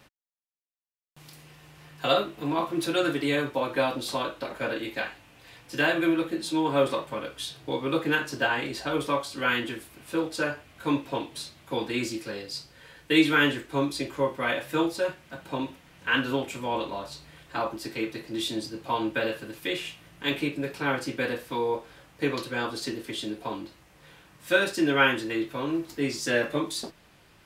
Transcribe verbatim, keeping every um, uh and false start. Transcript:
Hello and welcome to another video by garden site dot co dot U K. Today we're going to be looking at some more Hoselock products. What we're looking at today is Hoselock's range of filter cum pumps called the Easy Clears. These range of pumps incorporate a filter, a pump and an ultraviolet light, helping to keep the conditions of the pond better for the fish and keeping the clarity better for people to be able to see the fish in the pond. First in the range of these, pond, these uh, pumps